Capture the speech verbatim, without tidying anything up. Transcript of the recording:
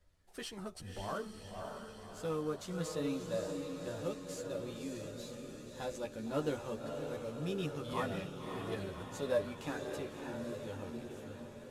Fishing hooks barb? So what Chima's saying is that the hooks that we use has like another hook, like a mini hook yeah. on it, yeah. so that you can't take remove the hook.